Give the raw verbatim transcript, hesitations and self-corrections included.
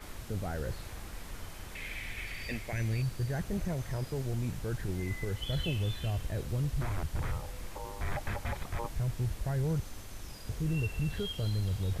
the virus. And finally, the Jackson Town Council will meet virtually for a special workshop at one p m Council's priorities, including the future funding of local